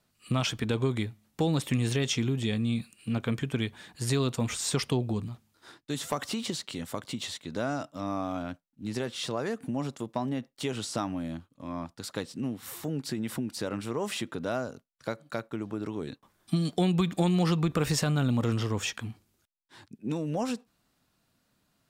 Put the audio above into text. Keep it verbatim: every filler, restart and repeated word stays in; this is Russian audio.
наши педагоги, полностью незрячие люди, они на компьютере сделают вам все, что угодно. То есть фактически, фактически, да, незрячий человек может выполнять те же самые, так сказать, ну, функции, не функции аранжировщика, да, как, как и любой другой. Он, быть, он может быть профессиональным аранжировщиком. Ну, может.